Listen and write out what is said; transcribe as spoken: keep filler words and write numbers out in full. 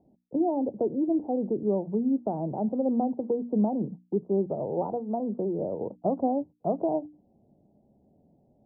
And they'll even try to get you a refund on some of the months of wasted money, which is a lot of money for you. Okay, okay.